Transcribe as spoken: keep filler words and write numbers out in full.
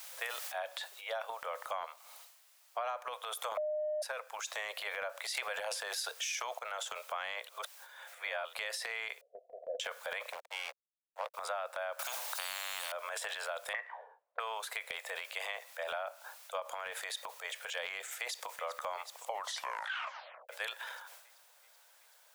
दिल at Yahoo dot com. और आप लोग दोस्तों सर पूछते हैं कि अगर आप किसी वजह से इस शो को ना सुन पाएँ आप कैसे जब करेंगे, बहुत मज़ा आता है, आपको मैसेजेस आते हैं। तो उसके कई तरीके हैं। पहला तो आप हमारे फेसबुक पेज पर जाइए, Facebook dot com forward slash दिल।